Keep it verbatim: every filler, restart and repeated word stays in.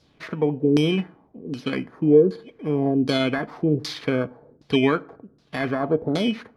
gain is like huge, and uh, that seems to, to work as advertised.